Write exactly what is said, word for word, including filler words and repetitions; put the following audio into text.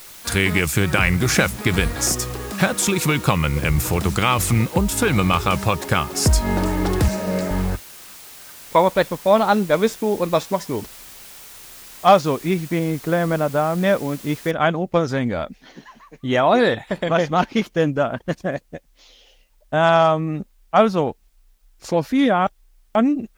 Träge für dein Geschäft gewinnst. Herzlich willkommen im Fotografen- und Filmemacher-Podcast. Fangen wir vielleicht von vorne an. Wer bist du und was machst du? Also, ich bin Clement Adame und ich bin ein Opernsänger. Jawohl. Was mache ich denn da? ähm, also, vor vier Jahren